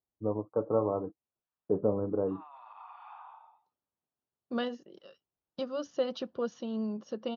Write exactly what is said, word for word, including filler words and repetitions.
Não vou ficar travado aqui, tentando lembrar isso. Mas e e você, tipo assim, você tem